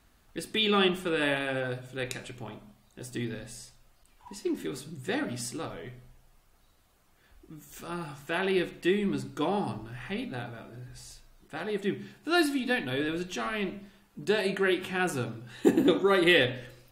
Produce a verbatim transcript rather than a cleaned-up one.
Let's beeline for their for their capture point. Let's do this. This thing feels very slow. Uh, Valley of Doom has gone. I hate that about this. Valley of Doom. For those of you who don't know, there was a giant, dirty, great chasm right here.